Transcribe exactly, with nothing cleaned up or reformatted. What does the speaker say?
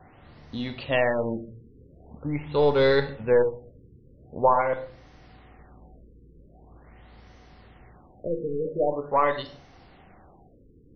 you can desolder this wire. Okay, let's have this wire